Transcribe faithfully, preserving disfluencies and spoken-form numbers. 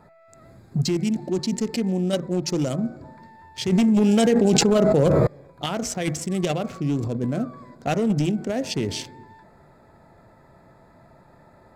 যেদিন কোচি থেকে মুন্নার পৌঁছলাম সেদিন মুন্নারে পৌঁছবার পর আর সাইট সিনে যাবার সুযোগ হবে না, কারণ দিন প্রায় শেষ।